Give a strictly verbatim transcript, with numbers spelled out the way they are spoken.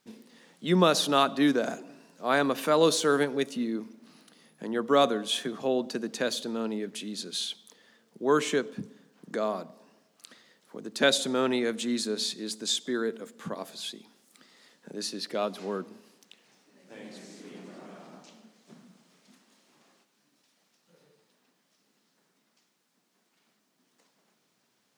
You must not do that. I am a fellow servant with you and your brothers who hold to the testimony of Jesus. Worship God. For the testimony of Jesus is the spirit of prophecy. Now, this is God's word. Thanks be to God.